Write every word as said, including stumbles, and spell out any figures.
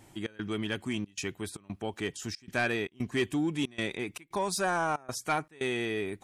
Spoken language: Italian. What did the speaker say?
del duemilaquindici e questo non può che suscitare inquietudine. E che cosa state